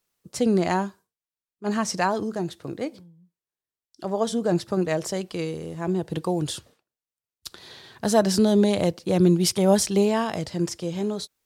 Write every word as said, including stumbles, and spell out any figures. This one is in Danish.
tingene er, man har sit eget udgangspunkt, ikke? Mm. Og vores udgangspunkt er altså ikke øh, ham her pædagogens. Og så er det sådan noget med, at jamen, vi skal jo også lære, at han skal have noget